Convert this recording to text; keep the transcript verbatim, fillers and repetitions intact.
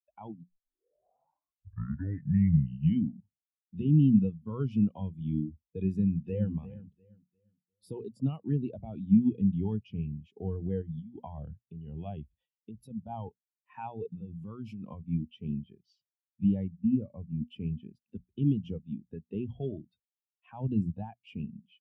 without you. They don't mean you. They mean the version of you that is in their mind. So it's not really about you and your change or where you are in your life. It's about how the version of you changes. The idea of you changes. The image of you that they hold, how does that change?